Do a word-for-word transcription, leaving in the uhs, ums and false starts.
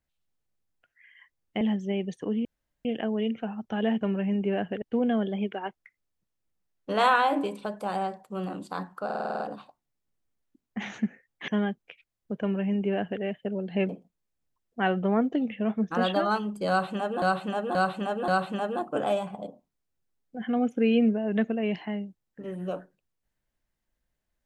قالها ازاي؟ بس قولي لي الاول، ينفع احط عليها تمر هندي بقى في التونه ولا هيبقى عك؟ لا عادي تحطي عليها تونة، مش عارفة ولا حاجة. سمك وتمر هندي بقى في الاخر، ولا هيبقى على ضمانتك مش هروح على مستشفى؟ ضمانتي اه، احنا بنا احنا بنا احنا بنا احنا بناكل اي حاجة. احنا مصريين بقى بناكل اي حاجه. بالظبط.